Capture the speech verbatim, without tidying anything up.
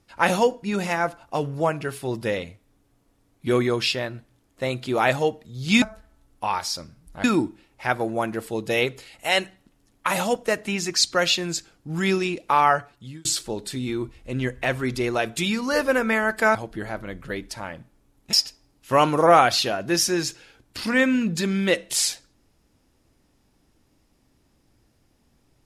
I hope you have a wonderful day. Yo-Yo Shen, thank you. I hope you awesome. You have a wonderful day. And I hope that these expressions really are useful to you in your everyday life. Do you live in America? I hope you're having a great time. Next, from Russia, this is Primdmit.